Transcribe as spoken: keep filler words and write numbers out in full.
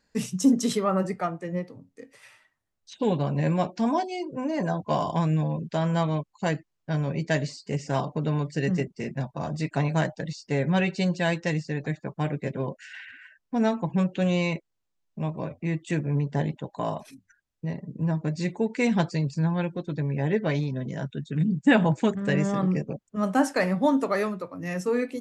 一日暇な時間ってね、と思って。そうだね。まあ、たまにね、なんか、あの、旦那が帰っ、あの、いたりしてさ、子供連れうん。てって、なんか、実家に帰ったりして、丸一日空いたりする時とかあるけど、まあ、なんか本当に、なんか YouTube 見たりとか、ね、なんか自己啓発につながることでもやればいいのになと自分では思っうたりするん、けど。まあ確かに本とか読むとかね、そういう気